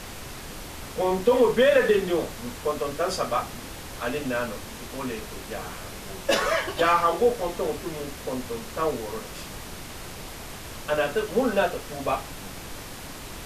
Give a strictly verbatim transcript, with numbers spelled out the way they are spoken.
Kontongo bele denyo konton tan saba ani nano ikole ko jahango jahango kontongo tumu konton tan woro anata mun nata tuba